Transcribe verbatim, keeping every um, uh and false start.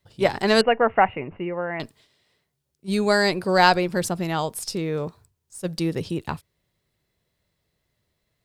Yeah, and it was like refreshing. So you weren't you weren't grabbing for something else to subdue the heat after.